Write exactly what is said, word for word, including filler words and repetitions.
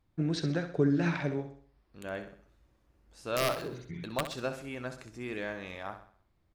الموسم ده كلها حلوه. ايوه بس هو الماتش ده فيه ناس كتير يعني